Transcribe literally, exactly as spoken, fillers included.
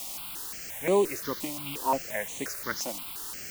Hill is dropping me off at six Crescent.